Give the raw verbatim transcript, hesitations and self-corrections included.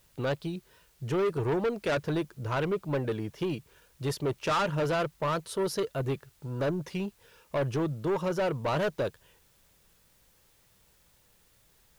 स्थापना की, जो एक रोमन कैथोलिक धार्मिक मंडली थी जिसमें चार हजार पाँच सौ से अधिक नन थीं और जो दो हज़ार बारह तक